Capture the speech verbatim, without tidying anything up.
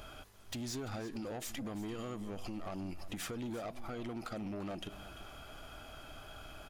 Diese halten oft über mehrere Wochen an, die völlige Abheilung kann Monate